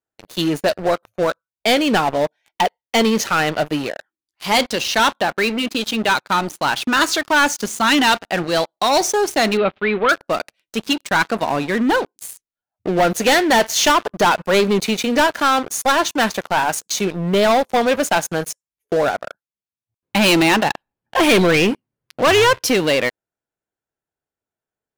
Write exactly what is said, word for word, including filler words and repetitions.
keys that work for any novel at any time of the year. Head to shop.bravenewteaching.com slash masterclass to sign up, and we'll also send you a free workbook to keep track of all your notes. Once again, that's shop.bravenewteaching.com slash masterclass to nail formative assessments forever. Hey, Amanda. Hey, Marie. What are you up to later?